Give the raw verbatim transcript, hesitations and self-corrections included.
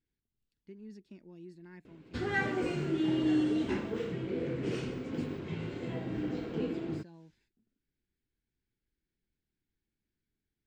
Didn't use a cam. Well, I used an iPhone camera. Myself.